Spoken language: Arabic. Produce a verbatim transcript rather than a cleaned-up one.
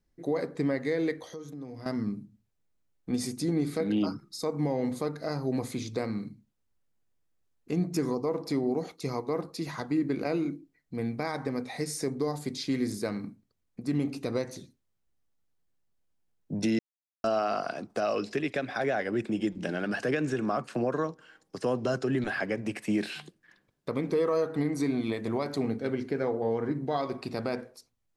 وقت ما جالك حزن وهم، نسيتيني فجأة، مين؟ صدمة ومفاجأة ومفيش دم. انتي غدرتي ورحتي هجرتي حبيب القلب، من بعد ما تحس بضعف تشيل الذنب. دي من كتاباتي. دي آه انت قلت لي كام حاجة عجبتني جدا، انا محتاج انزل معاك في مرة وتقعد بقى تقول لي من الحاجات دي كتير. طب انت ايه رأيك ننزل دلوقتي ونتقابل كده واوريك بعض الكتابات؟